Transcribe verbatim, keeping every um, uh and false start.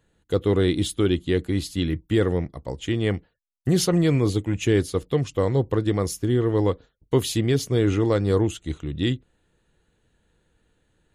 которое историки окрестили первым ополчением, несомненно заключается в том, что оно продемонстрировало повсеместное желание русских людей